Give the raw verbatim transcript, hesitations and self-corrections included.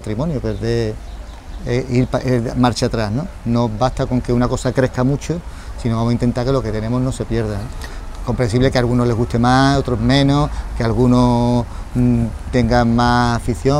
Patrimonio, perder, eh, ir eh, marcha atrás, ¿no? No basta con que una cosa crezca mucho, sino vamos a intentar que lo que tenemos no se pierda, ¿no? Comprensible que a algunos les guste más, a otros menos, que algunos mmm, tengan más afición.